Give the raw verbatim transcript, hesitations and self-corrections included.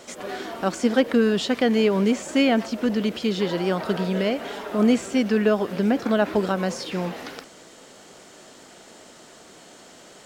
Alors c'est vrai que chaque année, on essaie un petit peu de les piéger, j'allais dire entre guillemets. On essaie de, leur, de mettre dans la programmation